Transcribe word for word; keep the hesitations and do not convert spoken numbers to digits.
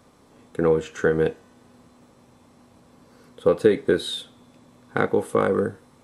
You can always trim it. So I'll take this hackle fiber